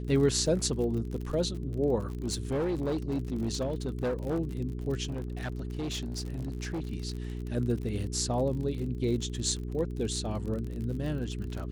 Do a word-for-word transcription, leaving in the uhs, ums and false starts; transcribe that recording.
They were sensible that the present war was very lately the result of their own importunate applications and entreaties, and that they had solemnly engaged to support their sovereign in the management of it.